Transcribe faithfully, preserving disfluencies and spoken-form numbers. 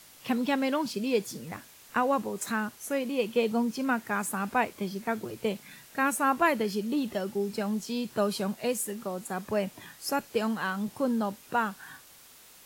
欠欠的拢是你的钱啦，啊，我无差，所以你会加讲即马加三百，就是到月底加三百，就是立德牛种子，图上 S 五十八，雪中红、昆六百。